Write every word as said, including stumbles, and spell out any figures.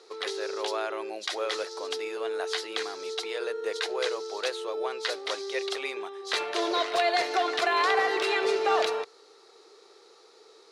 Que se robaron un pueblo escondido en la cima. Mi piel es de cuero, por eso aguanta cualquier clima. Tú no puedes comprar al viento.